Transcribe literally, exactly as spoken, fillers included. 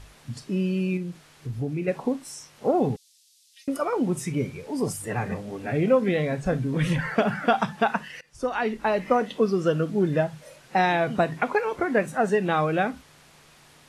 ivumile Kutz. Oh. Ngicabanga ukuthi ke uzozizela nokudla. You know mina ngiyathanda ukudla. So I I thought uzoza nokudla. Uh but akhona ama products aze nawo la.